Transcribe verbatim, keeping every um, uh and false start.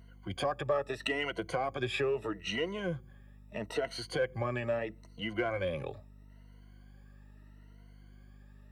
We talked about this game at the top of the show. Virginia and Texas Tech Monday night. You've got an angle.